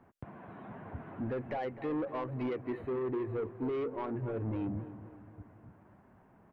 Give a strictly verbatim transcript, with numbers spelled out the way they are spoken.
The title of the episode is a play on her name.